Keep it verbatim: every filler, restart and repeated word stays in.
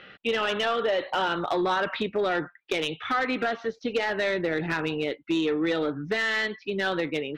you know, I know that um, a lot of people are getting party buses together. They're having it be a real event. You know, they're getting